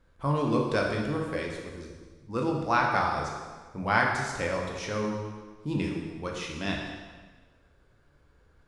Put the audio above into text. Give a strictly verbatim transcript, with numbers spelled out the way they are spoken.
Pono looked up into her face with his little black eyes and wagged his tail to show he knew what she meant.